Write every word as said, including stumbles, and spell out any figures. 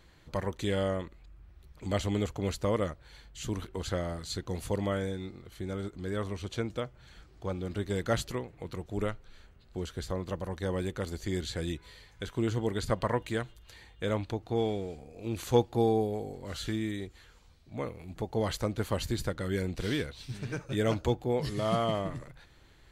parroquia, más o menos como está ahora, surge, o sea, se conforma en finales, mediados de los ochenta, cuando Enrique de Castro, otro cura, pues que estaba en otra parroquia de Vallecas, decide irse allí. Es curioso porque esta parroquia era un poco un foco así, bueno, un poco bastante fascista que había entre vías, y era un poco la